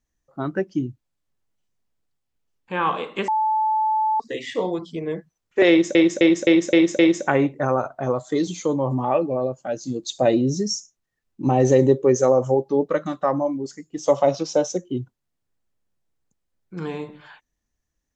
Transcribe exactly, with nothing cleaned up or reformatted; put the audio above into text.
Canta aqui. Real, esse fez show aqui, né? Fez, fez, fez, fez, fez, fez. Aí ela, ela fez o show normal, igual ela faz em outros países, mas aí depois ela voltou para cantar uma música que só faz sucesso aqui. É.